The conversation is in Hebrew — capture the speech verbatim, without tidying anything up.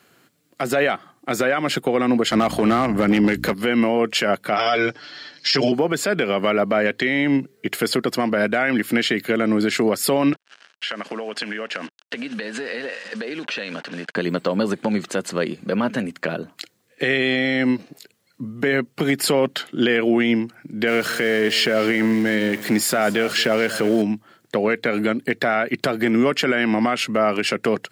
אז היה, אז היה מה שקורה לנו בשנה האחרונה, ואני מקווה מאוד שהקהל, שרובו בסדר, אבל הבעייתיים יתפסו את עצמם בידיים, לפני שיקרה לנו איזשהו אסון, שאנחנו לא רוצים להיות שם. תגיד, באיזה, באילו קשיים אתם נתקלים? אתה אומר זה כמו מבצע צבאי, במה אתה נתקל? בפריצות לאירועים, דרך שערים כניסה, דרך שערי חירום, אתה רואה את ההתארגנויות שלהם ממש ברשתות.